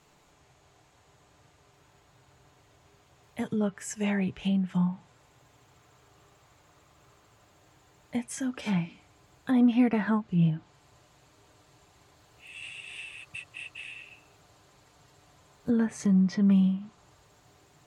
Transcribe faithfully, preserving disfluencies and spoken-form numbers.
It looks very painful. It's okay. I'm here to help you. Shh, shh, shh. Listen to me.